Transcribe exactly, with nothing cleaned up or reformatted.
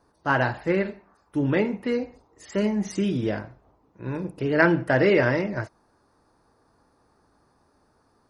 para hacer tu mente sencilla. ¿Mm? Qué gran tarea, ¿eh?